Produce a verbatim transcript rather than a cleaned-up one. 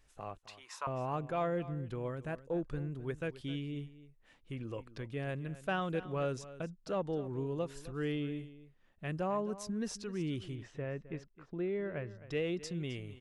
Thought he saw a garden door that opened with a key. He looked again and found it was a double rule of three. And all its mystery, he said, is clear as day to me.